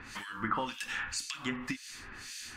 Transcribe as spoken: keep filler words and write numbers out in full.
We call it spaghetti.